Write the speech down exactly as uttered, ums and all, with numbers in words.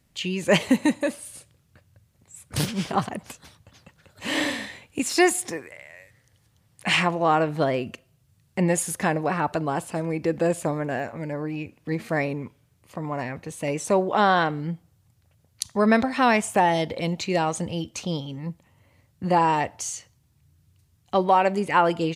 Jesus. Not. He's just have a lot of like, and this is kind of what happened last time we did this. So I'm gonna I'm gonna re- refrain from what I have to say. So um, remember how I said in two thousand eighteen that a lot of these allegations